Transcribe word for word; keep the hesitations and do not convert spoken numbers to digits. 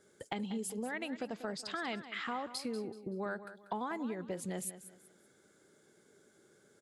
and he's learning for the first time how to work on your business